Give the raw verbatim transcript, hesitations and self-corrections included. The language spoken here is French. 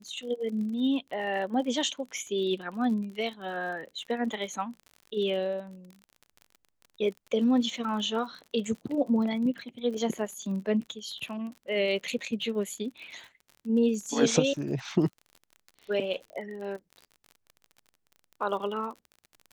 Sur les animés, heu, moi déjà je trouve que c'est vraiment un univers, heu, super intéressant et hem, il y a tellement différents genres et du coup mon anime préféré déjà ça c'est une bonne question, heu, très, très dure aussi. Mais je Ouais, ça dirais c'est ouais, heu alors là